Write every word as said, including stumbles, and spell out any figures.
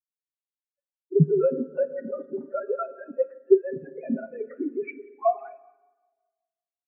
Und für seine Zeitgenossen galt er als ein exzellenter Kenner der griechischen Sprache.